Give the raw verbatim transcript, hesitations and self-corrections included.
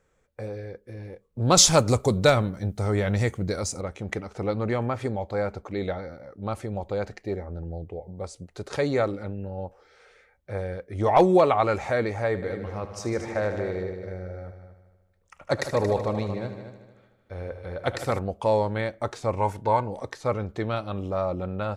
مشهد لقدام انت يعني هيك بدي اسالك يمكن اكثر، لانه اليوم ما في معطيات قليله، ما في معطيات كثيره عن الموضوع، بس بتتخيل انه يعول على الحاله هاي بانها تصير حاله اكثر وطنيه، اكثر مقاومه، اكثر رفضا، واكثر انتماء للناس